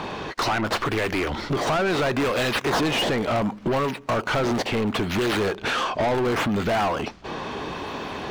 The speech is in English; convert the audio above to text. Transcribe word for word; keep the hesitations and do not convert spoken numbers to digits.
climate's pretty ideal. The climate is ideal, and it's, it's interesting. Um, one of our cousins came to visit all the way from the valley.